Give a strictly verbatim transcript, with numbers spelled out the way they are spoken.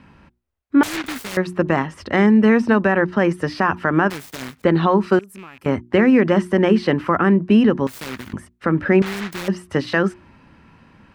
Mom deserves the best, and there's no better place to shop for Mother's Day than Whole Foods Market. They're your destination for unbeatable savings, from premium gifts to shows.